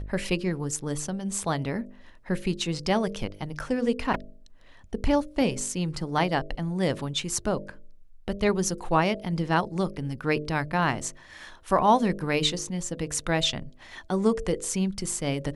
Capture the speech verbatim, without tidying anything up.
Her figure was lissom and slender, her features delicate and clearly cut. The pale face seemed to light up and live when she spoke. But there was a quiet and devout look in the great dark eyes, for all their graciousness of expression, a look that seemed to say that